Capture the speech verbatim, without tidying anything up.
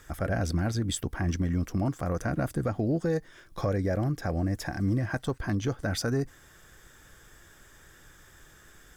نفره از مرز بیست و پنج میلیون تومان فراتر رفته و حقوق کارگران توان تأمین حتی پنجاه درصد